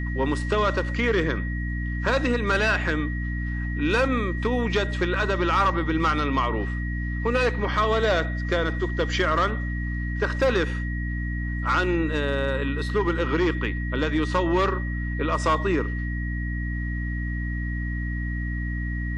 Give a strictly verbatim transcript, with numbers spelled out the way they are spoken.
ومستوى تفكيرهم. هذه الملاحم لم توجد في الأدب العربي بالمعنى المعروف. هنالك محاولات كانت تكتب شعرا تختلف عن الأسلوب الإغريقي الذي يصور الأساطير.